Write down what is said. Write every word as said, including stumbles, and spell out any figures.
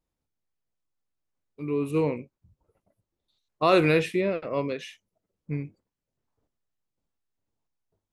الأوزون. اه اللي بنعيش فيها، اه ماشي. مم.